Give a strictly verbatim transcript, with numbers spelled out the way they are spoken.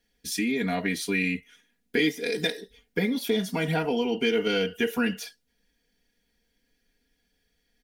see, and obviously, base, Bengals fans might have a little bit of a different